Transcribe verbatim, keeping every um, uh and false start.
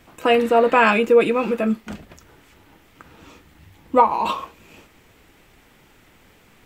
playing's all about. You do what you want with them. Raw.